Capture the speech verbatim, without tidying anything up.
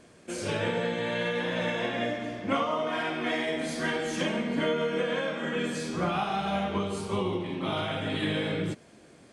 No man-made description could ever describe what's spoken by the end.